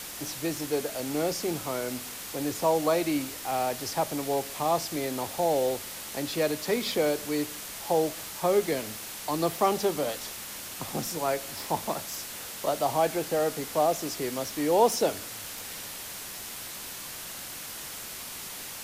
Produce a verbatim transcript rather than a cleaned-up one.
visited a nursing home when this old lady uh, just happened to walk past me in the hall, and she had a t-shirt with Hulk Hogan on the front of it. I was like, what? Like, the hydrotherapy classes here must be awesome.